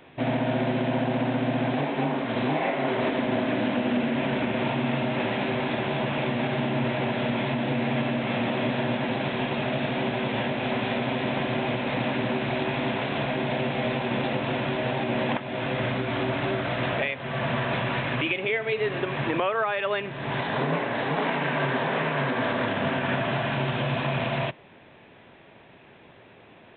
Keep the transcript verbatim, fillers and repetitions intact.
This is the, the motor idling.